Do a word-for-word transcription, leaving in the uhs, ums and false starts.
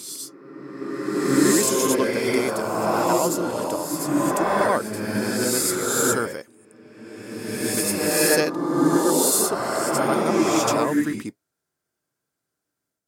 The researchers looked at eight thousand adults who took part in this survey. They said, we were most surprised by how many child-free people